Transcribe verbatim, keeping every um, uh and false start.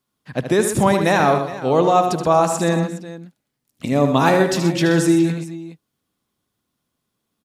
At this point now, Orlov to Boston, you know, Meyer to New Jersey.